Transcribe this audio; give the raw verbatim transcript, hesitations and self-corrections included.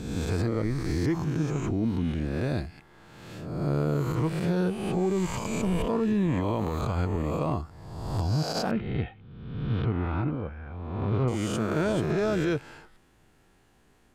제 생각에 되게 컨텐츠가 좋은 분들인데 에, 그렇게 소울이 좀 떨어지는 이유가 뭘까 해보니까 너무 짧게 인터뷰를 하는 거예요. 그래서 그래야 이제